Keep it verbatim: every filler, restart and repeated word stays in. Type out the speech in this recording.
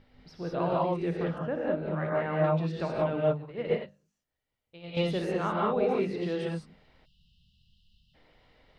with all these different symptoms right now, we just don't know what it is. And she said it's not always just